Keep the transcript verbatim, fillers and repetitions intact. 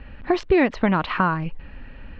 Her spirits were not high.